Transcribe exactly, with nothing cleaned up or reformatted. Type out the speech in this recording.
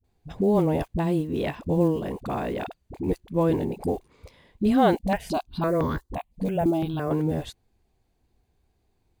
huonoja päiviä ollenkaan. Ja nyt voin niin kuin ihan tässä sanoa, että kyllä meillä on myös